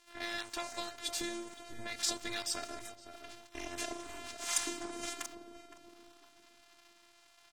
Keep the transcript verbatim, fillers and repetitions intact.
and tough lunch to make something else out of.